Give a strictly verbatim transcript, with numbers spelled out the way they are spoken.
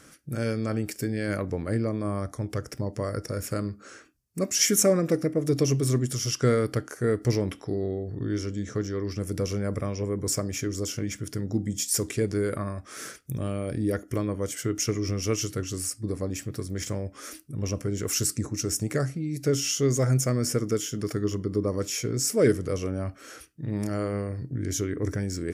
na LinkedInie albo maila na kontakt małpa kropka e t a f m. No przyświecało nam tak naprawdę to, żeby zrobić troszeczkę tak porządku, jeżeli chodzi o różne wydarzenia branżowe, bo sami się już zaczęliśmy w tym gubić co kiedy, a, a i jak planować przeróżne rzeczy, także zbudowaliśmy to z myślą, można powiedzieć, o wszystkich uczestnikach i też zachęcamy serdecznie do tego, żeby dodawać swoje wydarzenia, jeżeli organizuje